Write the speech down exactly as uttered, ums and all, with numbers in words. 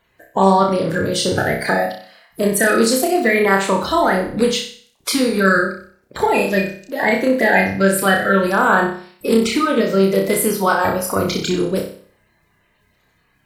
all of the information that I could. And so it was just like a very natural calling, which to your point, like I think that I was led early on intuitively that this is what I was going to do with